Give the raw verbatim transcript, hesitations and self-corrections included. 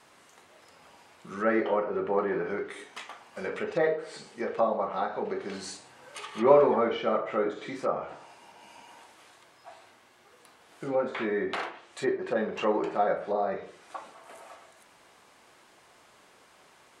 right onto the body of the hook, and it protects your palmar hackle because we all know how sharp trout's teeth are. Who wants to take the time and trouble to tie a fly?